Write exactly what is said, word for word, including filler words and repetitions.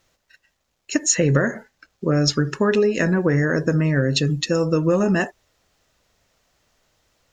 Kitzhaber was reportedly unaware of the marriage until the Willamette